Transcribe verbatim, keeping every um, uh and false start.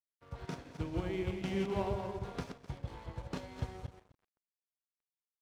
the way you are.